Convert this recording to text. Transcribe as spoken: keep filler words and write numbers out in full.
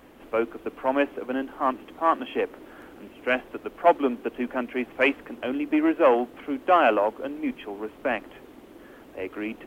spoke of the promise of an enhanced partnership and stressed that the problems the two countries face can only be resolved through dialogue and mutual respect. They agreed to